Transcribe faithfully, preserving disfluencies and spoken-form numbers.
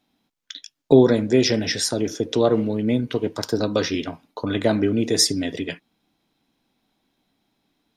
Ora invece è necessario effettuare un movimento che parte dal bacino, con le gambe unite e simmetriche.